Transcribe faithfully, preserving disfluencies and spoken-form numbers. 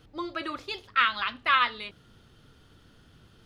มึงไปดูที่อ่างล้างจานเลย